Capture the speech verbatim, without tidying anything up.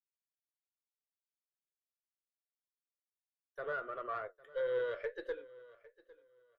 تمام، انا معاك. آه، حته ال...